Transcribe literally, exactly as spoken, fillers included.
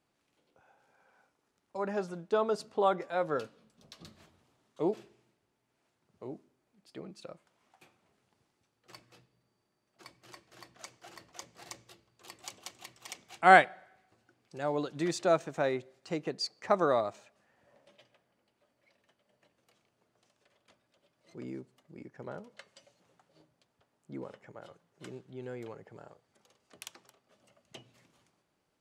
Oh, it has the dumbest plug ever. Oh. Oh, it's doing stuff. All right. Now will it do stuff if I take its cover off? Will you, will you come out? You want to come out. You, you know you want to come out.